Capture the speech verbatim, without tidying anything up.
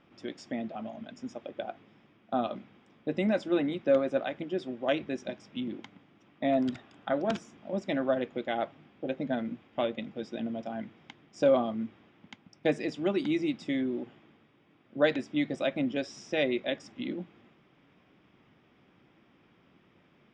to expand D O M elements and stuff like that. Um, the thing that's really neat though is that I can just write this XView, and I was I was going to write a quick app, but I think I'm probably getting close to the end of my time. So um, because it's really easy to write this view, because I can just say XView,